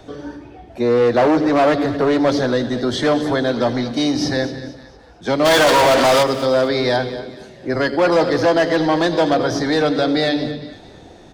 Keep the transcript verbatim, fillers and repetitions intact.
que la última vez que estuvimos en la institución fue en el dos mil quince. Yo no era gobernador todavía y recuerdo que ya en aquel momento me recibieron también